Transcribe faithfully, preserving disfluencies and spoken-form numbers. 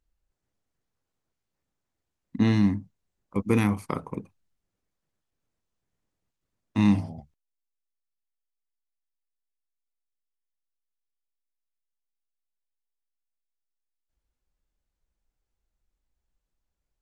امم. ربنا يوفقك والله. امم.